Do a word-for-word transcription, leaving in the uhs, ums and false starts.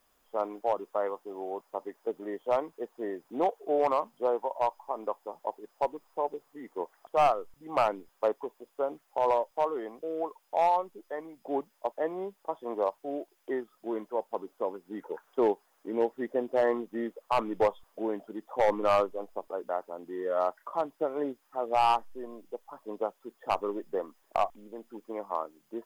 forty-five of the Road Traffic Regulation, it says, no owner, driver or conductor of a public service vehicle shall demand by persistent following hold on to any goods of any passenger who is going to a public service vehicle. So, you know, frequent times these omnibus go into the terminals and stuff like that, and they are constantly harassing the passengers to travel with them, uh, even shooting a hand. This